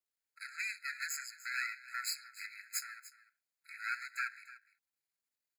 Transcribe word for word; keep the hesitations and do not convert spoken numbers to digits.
believe, and this is a very personal opinion, so you have a deputy.